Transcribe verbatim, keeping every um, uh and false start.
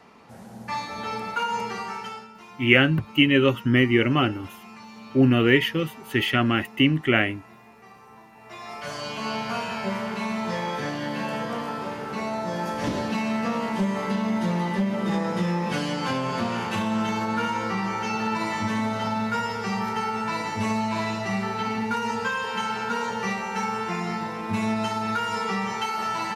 Ian tiene dos medio hermanos, uno de ellos se llama Steve Klein.